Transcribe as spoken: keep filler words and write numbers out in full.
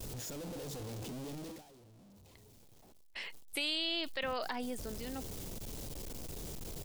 Solo por eso, porque bien me cae. Sí, pero ahí es donde uno